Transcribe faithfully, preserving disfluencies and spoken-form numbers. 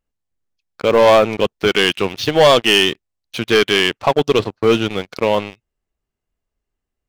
그러한 것들을 좀 심오하게 주제를 파고들어서 보여주는 그런